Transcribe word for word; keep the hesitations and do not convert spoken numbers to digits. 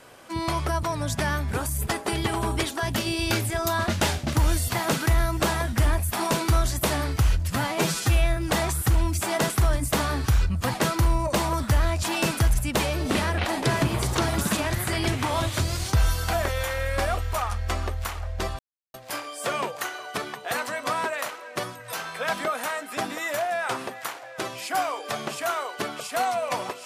У кого нужда, просто ты любишь благие дела. Пусть добром богатство умножится, твоя щедрость, ум, все достоинства. Потому удача идет к тебе, ярко горит в твоем сердце любовь. So, everybody, clap your hands in the air. Show, show, show.